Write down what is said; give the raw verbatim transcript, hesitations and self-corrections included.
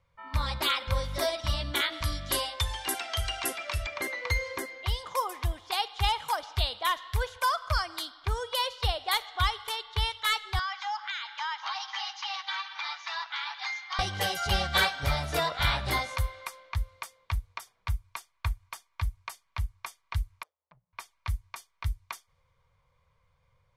مادر بزرگ من میگه این خروسه چه خوش صداست، گوش بکنید توی صداش وای که چقدر ناز و اداست، وای که چقدر ناز و اداست، وای که چقدر ناز و اداست.